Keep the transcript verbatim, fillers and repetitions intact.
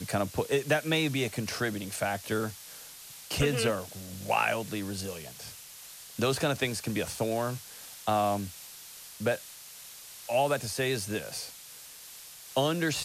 kind of put it, that may be a contributing factor. Kids mm-hmm. are wildly resilient. Those kind of things can be a thorn. Um, but all that to say is this. Understand